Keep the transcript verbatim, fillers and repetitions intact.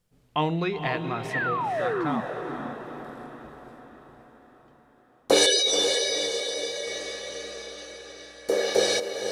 Only at my symbol dot com.